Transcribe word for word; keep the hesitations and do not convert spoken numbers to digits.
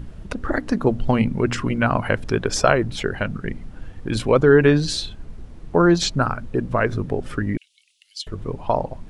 The practical point which we now have to decide, Sir Henry, is whether it is or is not advisable for you to go to Baskerville Hall.